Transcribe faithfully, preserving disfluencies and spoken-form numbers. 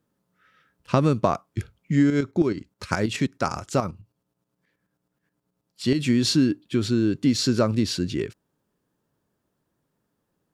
他们把约柜抬去打仗，结局是就是第四章第十节，